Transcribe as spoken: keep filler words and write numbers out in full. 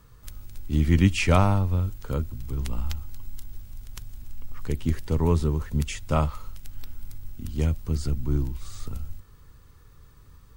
и величава, как была. В каких-то розовых мечтах я позабылся.